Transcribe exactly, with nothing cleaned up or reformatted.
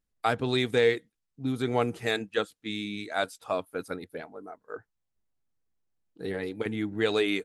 I believe they losing one can just be as tough as any family member. You know, when you really